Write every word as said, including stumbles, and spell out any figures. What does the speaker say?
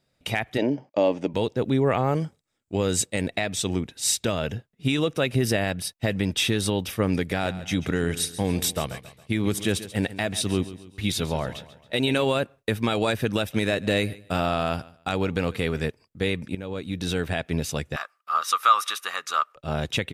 captain of the boat that we were on was an absolute stud. He looked like his abs had been chiseled from the god Jupiter's own stomach. He was just an absolute piece of art. And you know what? If my wife had left me that day, uh, I would have been okay with it. Babe, you know what? You deserve happiness like that. Uh, so fellas, just a heads up. Uh, check